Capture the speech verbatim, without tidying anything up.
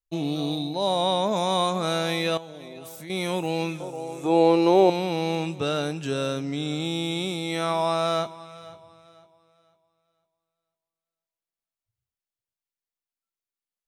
الله يغفر الذنوب جميعا